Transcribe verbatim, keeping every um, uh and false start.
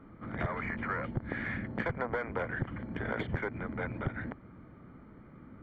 How was your trip? Couldn't have been better. Just couldn't have been better.